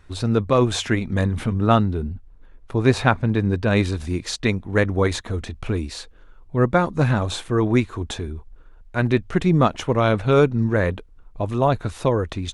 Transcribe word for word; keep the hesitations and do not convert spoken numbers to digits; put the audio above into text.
and the Bow Street men from London, for this happened in the days of the extinct red-waistcoated police, were about the house for a week or two, and did pretty much what I have heard and read of like authorities